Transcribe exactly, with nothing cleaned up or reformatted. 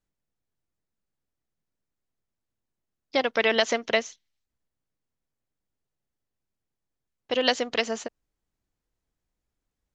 Claro, pero las empresas, pero las empresas